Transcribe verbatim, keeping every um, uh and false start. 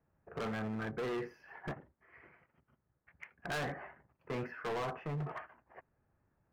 Put them in my base. Alright, thanks for watching.